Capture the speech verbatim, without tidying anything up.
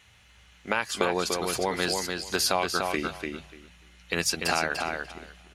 Maxwell was to perform his discography in its entirety.